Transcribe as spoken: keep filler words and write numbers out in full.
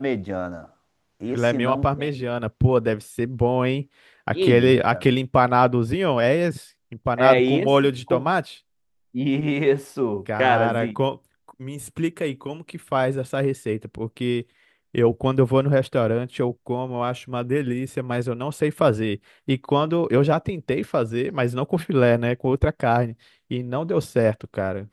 Parmegiana. Filé Esse mignon à não tem. parmegiana. Pô, deve ser bom, hein? Que Aquele, isso? aquele empanadozinho, é esse? É Empanado com molho esse? de Com- tomate? Isso, cara, Cara, assim. co- me explica aí como que faz essa receita, porque eu, quando eu vou no restaurante, eu como, eu acho uma delícia, mas eu não sei fazer. E quando eu já tentei fazer, mas não com filé, né? Com outra carne, e não deu certo, cara.